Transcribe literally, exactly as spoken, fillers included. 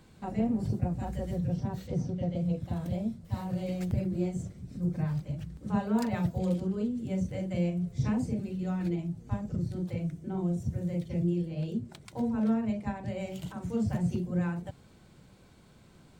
Avem o suprafață de vreo șapte sute de hectare care trebuie lucrate. Valoarea podului este de șase milioane patru sute nouăsprezece mii lei, o valoare care a fost asigurată